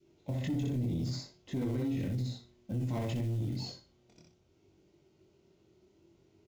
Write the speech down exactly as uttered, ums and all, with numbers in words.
of two Japanese, two Eurasians, and five Chinese.